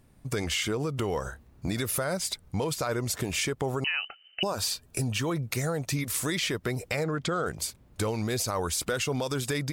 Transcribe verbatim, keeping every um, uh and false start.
Something she'll adore. Need it fast? Most items can ship overnight. Plus, enjoy guaranteed free shipping and returns. Don't miss our special Mother's Day deal.